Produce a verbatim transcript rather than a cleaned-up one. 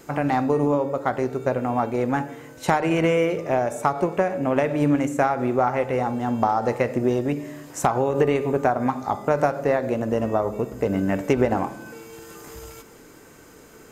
මට නැඹුරුව ඔබ කටයුතු කරනවා වගේම ශරීරයේ සතුට නොලැබීම නිසා විවාහයට යම් යම් බාධක ඇති වේවි. සහෝදරයෙකුට තරමක් අප්‍රතත්වයක් ගෙන දෙන බවකුත් පෙනෙන්නට තිබෙනවා.